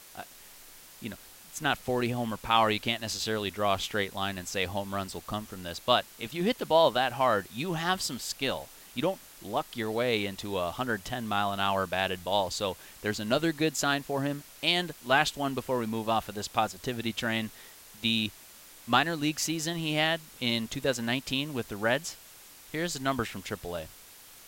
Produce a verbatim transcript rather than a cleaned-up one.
uh, you know, it's not forty homer power. You can't necessarily draw a straight line and say home runs will come from this. But if you hit the ball that hard, you have some skill. You don't luck your way into a one hundred ten mile an hour batted ball. So there's another good sign for him. And last one before we move off of this positivity train, the minor league season he had in two thousand nineteen with the Reds. Here's the numbers from triple A.